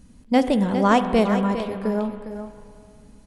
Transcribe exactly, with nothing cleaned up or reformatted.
Nothing I like better, my dear girl.